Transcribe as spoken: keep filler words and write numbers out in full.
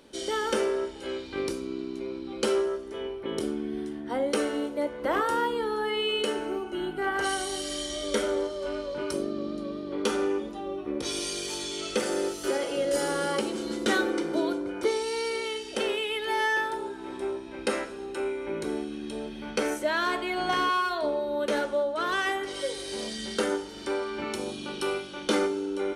Halina tayo'y huminga. Sa ilalim ng puting ilaw, sa dilaw na buwan,